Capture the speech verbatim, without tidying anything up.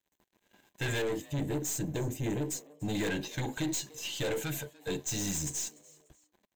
Tadrakt tidet seddaw tiret, nenger-d tukkett, tekreff d tizizet.